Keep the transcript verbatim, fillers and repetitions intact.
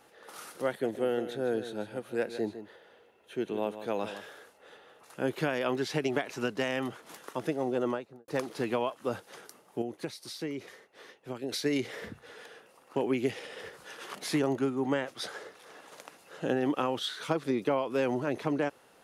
Brack and Fern too, so hopefully that's in true to life colour. Okay, I'm just heading back to the dam. I think I'm going to make an attempt to go up the wall just to see if I can see what we get, see on Google Maps, and then I'll hopefully go up there and come down.